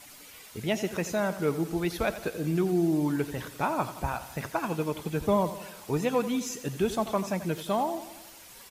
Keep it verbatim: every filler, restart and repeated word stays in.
Eh bien, c'est très simple. Vous pouvez soit nous le faire part, pas faire part de votre demande au zéro dix deux cent trente-cinq neuf cents,